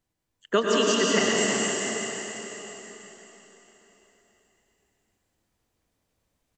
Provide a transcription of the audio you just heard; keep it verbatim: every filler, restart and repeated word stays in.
Go teach the test.